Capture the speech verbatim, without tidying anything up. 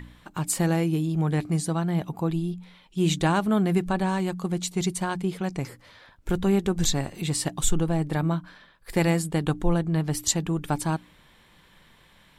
a celé její modernizované okolí již dávno nevypadá jako ve čtyřicátých letech, proto je dobře, že se osudové drama, které zde dopoledne ve středu dvacátého